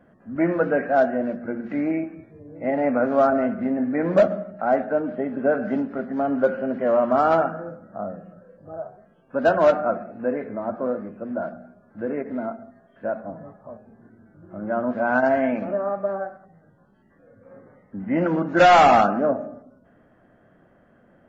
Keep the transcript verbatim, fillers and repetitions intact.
બિંબ દશા જેને પ્રગટી એને ભગવાને જીન બિંબ આયતન સહિતઘર જીન પ્રતિમાન દર્શન કહેવામાં આવે. બધાનો અર્થ આવે, દરેકનો આ તો શબ્દ દરેકના જાતો સમજાણું થાય. જીન મુદ્રા જો